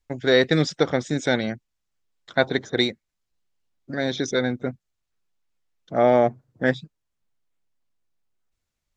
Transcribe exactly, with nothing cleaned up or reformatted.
في دقيقتين وستة وخمسين ثانية. هاتريك سريع. ماشي اسأل انت. اه ماشي.